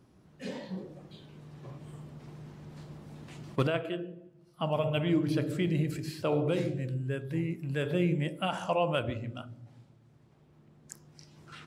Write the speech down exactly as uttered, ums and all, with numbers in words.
ولكن أمر النبي بتكفينه في الثوبين اللذين أحرم بهما.